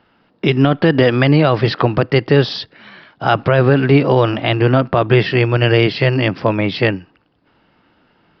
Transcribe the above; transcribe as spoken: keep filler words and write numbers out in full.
It noted that many of its competitors are privately owned and do not publish remuneration information.